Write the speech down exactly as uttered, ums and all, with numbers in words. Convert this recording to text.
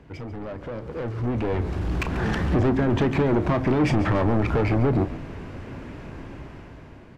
Or something like that every day. You think that would take care of the population problem? Of course it wouldn't.